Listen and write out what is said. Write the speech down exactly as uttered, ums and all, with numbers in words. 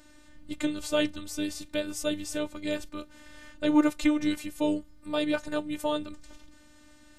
You couldn't have saved them, so this is better to save yourself, I guess, but they would have killed you if you fall. Maybe I can help you find them.